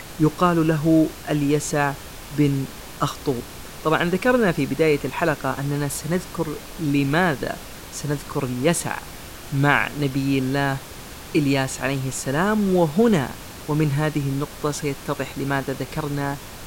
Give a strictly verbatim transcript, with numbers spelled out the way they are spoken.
يقال له اليسع بن أخطوب. طبعا ذكرنا في بداية الحلقة أننا سنذكر لماذا سنذكر اليسع مع نبي الله إلياس عليه السلام، وهنا ومن هذه النقطة سيتضح لماذا ذكرنا